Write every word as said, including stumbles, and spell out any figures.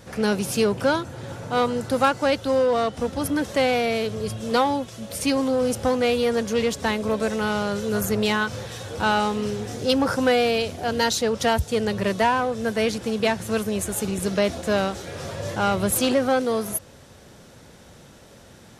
На Висилка. Това, което пропуснахте е много силно изпълнение на Джулия Штайнгрубер на, на Земя. Имахме наше участие на града. Надеждите ни бяха свързани с Елизабет Василева, но